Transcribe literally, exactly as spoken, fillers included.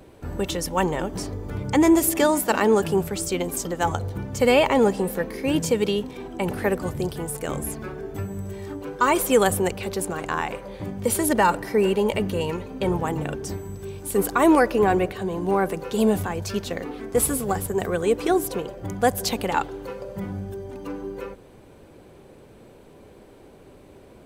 which is OneNote, and then the skills that I'm looking for students to develop. Today, I'm looking for creativity and critical thinking skills. I see a lesson that catches my eye. This is about creating a game in OneNote. Since I'm working on becoming more of a gamified teacher, this is a lesson that really appeals to me. Let's check it out.